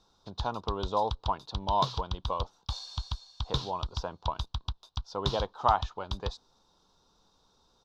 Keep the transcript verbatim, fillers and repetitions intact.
and turn up a resolve point to mark when they both hit one at the same point. So we get a crash when this